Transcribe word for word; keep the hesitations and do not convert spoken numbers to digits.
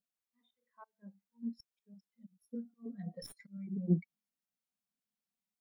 Ashikaga forced Joe to encircle and destroy the Imperium.